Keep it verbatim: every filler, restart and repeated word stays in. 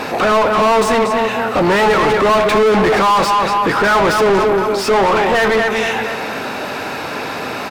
palsy, a man that was brought to him because the crowd was so so heavy.